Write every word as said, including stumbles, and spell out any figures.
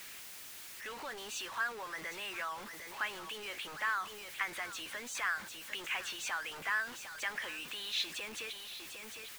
如果您喜欢我们的内容，欢迎订阅频道、按赞及分享，并开启小铃铛，将可于第一时间接。